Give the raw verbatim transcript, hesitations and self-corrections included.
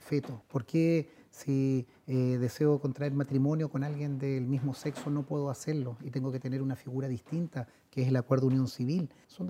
feto? ¿Por qué si eh, deseo contraer matrimonio con alguien del mismo sexo no puedo hacerlo y tengo que tener una figura distinta, que es el acuerdo de unión civil? Son